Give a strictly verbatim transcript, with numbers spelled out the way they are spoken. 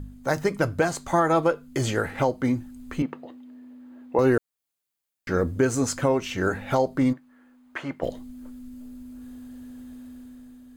I think the best part of it is you're helping people. Whether you're, you're a business coach, you're helping people.